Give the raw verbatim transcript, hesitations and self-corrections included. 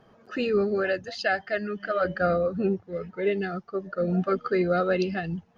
Kwibohora dushaka ni uko abagabo, abahungu, abagore n'abakobwa bumva ko iwabo ari hano.